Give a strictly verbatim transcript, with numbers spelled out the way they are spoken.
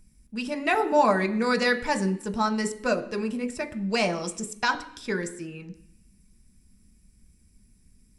We can no more ignore their presence upon this boat than we can expect whales to spout kerosene.